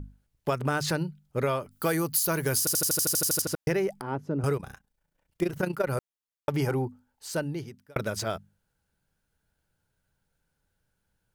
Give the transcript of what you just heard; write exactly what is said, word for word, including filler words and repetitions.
पद्मासन र कयोत्सर्ग धेरै आसनहरूमा तीर्थङ्करहरू छविहरू सन्निहित गर्दछ।